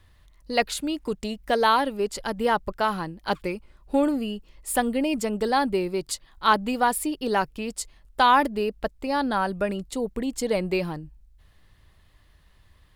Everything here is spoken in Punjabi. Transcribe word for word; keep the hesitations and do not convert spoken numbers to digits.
ਲਕਸ਼ਮੀਕੁੱਟੀ ਕੱਲਾਰ ਵਿੱਚ ਅਧਿਆਪਕਾ ਹਨ ਅਤੇ ਹੁਣ ਵੀ ਸੰਘਣੇ ਜੰਗਲਾਂ ਦੇ ਵਿੱਚ ਆਦਿਵਾਸੀ ਇਲਾਕੇ 'ਚ ਤਾੜ ਦੇ ਪੱਤਿਆਂ ਨਾਲ ਬਣੀ ਝੌਂਪੜੀ 'ਚ ਰਹਿੰਦੇ ਹਨ।